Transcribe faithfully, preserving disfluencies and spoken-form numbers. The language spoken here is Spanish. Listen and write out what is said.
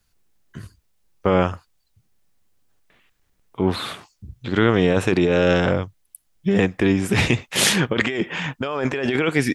Pa, uf, yo creo que mi vida sería bien triste. Porque, no, mentira, yo creo que sí,